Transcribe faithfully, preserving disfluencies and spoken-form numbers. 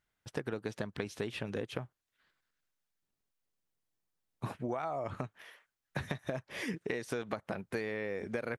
Este creo que está en PlayStation, de hecho. ¡Wow! Eso es bastante de